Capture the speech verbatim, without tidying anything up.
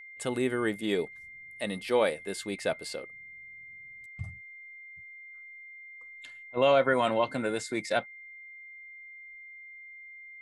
to leave a review, and enjoy this week's episode. Hello, everyone. Welcome to this week's episode.